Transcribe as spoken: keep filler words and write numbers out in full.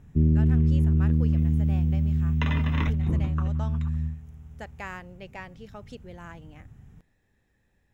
แล้วทางพี่สามารถคุยกับนักแสดงได้ไหมคะเพราะอย่างนั้นคือนักแสดงเขาก็ต้องจัดการในการที่เขาผิดเวลาอย่างเงี้ย